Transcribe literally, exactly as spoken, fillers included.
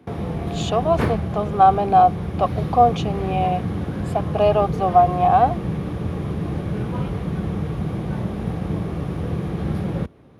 Čo vlastne to znamená, to ukončenie sa prerodzovania?